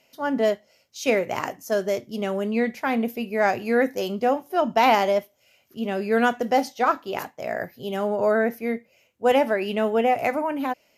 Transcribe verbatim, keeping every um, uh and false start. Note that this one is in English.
just wanted to share that so that, you know, when you're trying to figure out your thing, don't feel bad if, you know, you're not the best jockey out there, you know, or if you're whatever, you know, whatever, everyone has